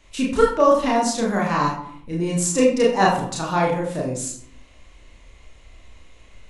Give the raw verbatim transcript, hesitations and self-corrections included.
She put both hands to her hat in the instinctive effort to hide her face.